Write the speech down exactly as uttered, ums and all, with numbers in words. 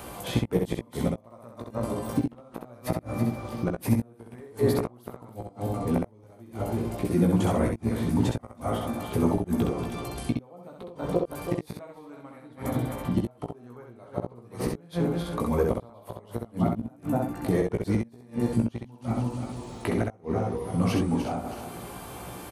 Sí, la la China del P P está puesta como el árbol de la vida, que tiene muchas raíces y muchas ramas que lo cubren todo. Y lo aguantan todo, tanto, es el árbol del marianismo. Y ya puede llover en las cuatro direcciones, como le pasaba a Fabio, que el presidente no se inmuta, que el árbol no se inmuta.